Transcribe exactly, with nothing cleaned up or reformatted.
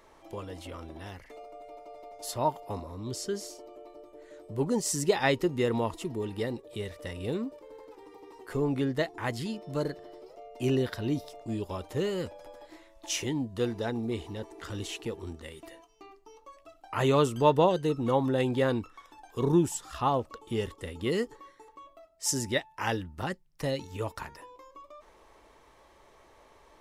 Bolajonlar, sog' omonmisiz? Bugun sizga aytib bermoqchi bo'lgan ertagim ko'ngilda ajib bir iliqlik uyg'otib, chin dildan mehnat qilishga undaydi. Ayoz bobo deb nomlangan rus xalq ertagi sizga albatta yoqadi.